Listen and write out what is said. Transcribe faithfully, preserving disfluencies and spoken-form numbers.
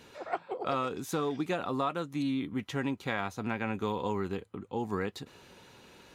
Uh, so we got a lot of the returning cast. I'm not going to go over the over it.